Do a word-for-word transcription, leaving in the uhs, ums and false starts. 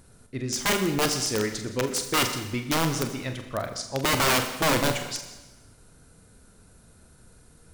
It is hardly necessary to devote space to the beginnings of the enterprise, although they are full of interest.